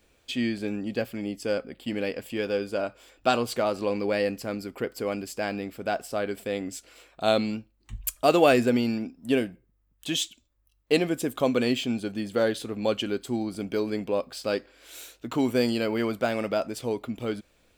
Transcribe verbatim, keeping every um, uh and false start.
issues, and you definitely need to accumulate a few of those uh, battle scars along the way in terms of crypto understanding for that side of things. Um, otherwise, I mean, you know, just innovative combinations of these very sort of modular tools and building blocks. Like the cool thing, you know, we always bang on about this whole composable